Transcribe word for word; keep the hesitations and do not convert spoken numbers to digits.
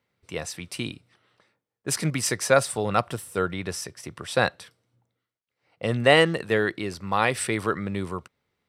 the S V T. This can be successful in up to thirty to sixty percent. And then there is my favorite maneuver,